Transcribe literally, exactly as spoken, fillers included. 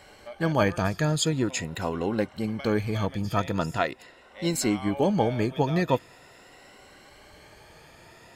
因為大家需要全球努力應對氣候變化嘅問題。現時如果冇美國呢個